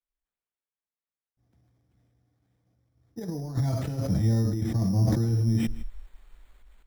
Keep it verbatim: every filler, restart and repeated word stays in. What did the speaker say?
You ever wonder how tough an A R B front bumper is?